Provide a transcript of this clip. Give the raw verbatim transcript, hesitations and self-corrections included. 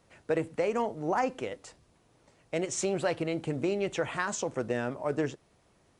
But if they don't like it, and it seems like an inconvenience or hassle for them, or there's